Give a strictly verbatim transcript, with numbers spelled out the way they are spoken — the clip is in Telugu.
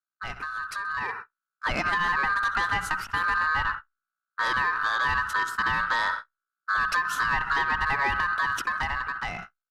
సబ్స్క్రైబర్